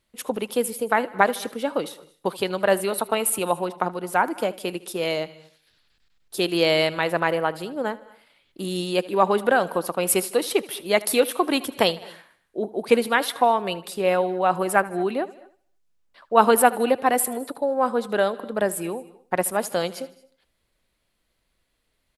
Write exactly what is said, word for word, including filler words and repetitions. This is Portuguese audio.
descobri que existem vários tipos de arroz. Porque no Brasil eu só conhecia o arroz parboilizado, que é aquele que é que ele é mais amareladinho, né? E, e o arroz branco, eu só conhecia esses dois tipos. E aqui eu descobri que tem o, o que eles mais comem, que é o arroz agulha. O arroz agulha parece muito com o arroz branco do Brasil, parece bastante.